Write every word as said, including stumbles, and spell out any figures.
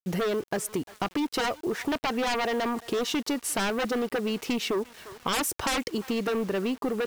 धयन् अस्ति। अपि च उष्णपर्यावरणं केषुचित् सार्वजनिकवीथीषु आस्फाल्ट् इतीदं द्रवीकुर्वत्